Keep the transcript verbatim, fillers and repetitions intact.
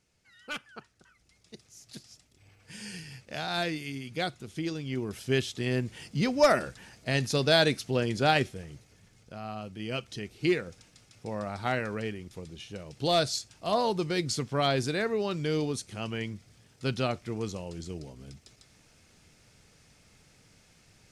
It's just, I got the feeling you were fished in. You were. And so that explains, I think, uh, the uptick here for a higher rating for the show. Plus, oh, the big surprise that everyone knew was coming. The doctor was always a woman.